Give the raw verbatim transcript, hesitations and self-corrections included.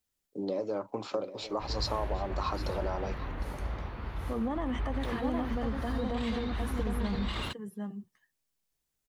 إني قادر أكون فرق في لحظة صعبة عند حد غالي عليا. والله أنا محتاجة أتعلم أقبل الظهر ده من غير ما أحس بالذنب.